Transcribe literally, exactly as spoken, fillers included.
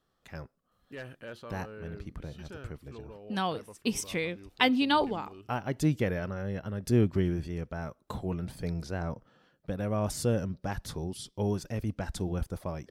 count. Yeah, altså, that many people don't have the privilege. No, it's, it's true. And you know what? I, I do get it, and I and I do agree with you about calling things out. But there are certain battles, or is every battle worth the fight?